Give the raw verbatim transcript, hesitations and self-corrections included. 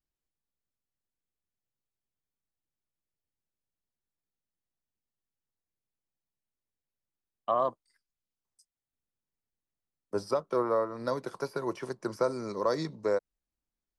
اه بالظبط، ولو ناوي تختصر وتشوف التمثال قريب